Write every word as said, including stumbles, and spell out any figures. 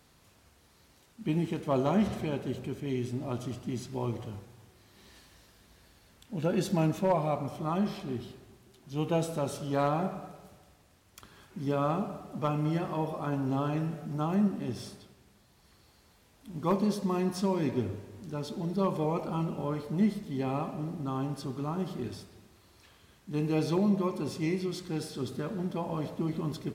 Bin ich etwa leichtfertig gewesen, als ich dies wollte? Oder ist mein Vorhaben fleischlich, sodass das Ja, Ja bei mir auch ein Nein, Nein ist? Gott ist mein Zeuge, dass unser Wort an euch nicht Ja und Nein zugleich ist. Denn der Sohn Gottes, Jesus Christus, der unter euch durch uns